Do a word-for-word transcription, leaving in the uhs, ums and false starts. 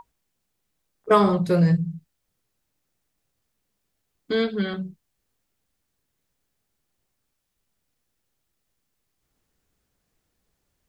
Pronto, né? Uhum.